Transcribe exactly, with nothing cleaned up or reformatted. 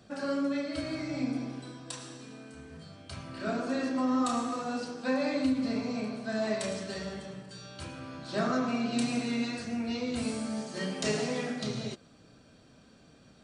To me, 'cause his mama's fading fast and Johnny hit his knees and there he